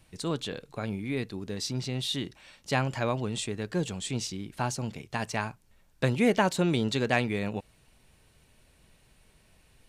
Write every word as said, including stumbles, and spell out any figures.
作者关于阅读的新鲜事，将台湾文学的各种讯息发送给大家。本月大村民这个单元，我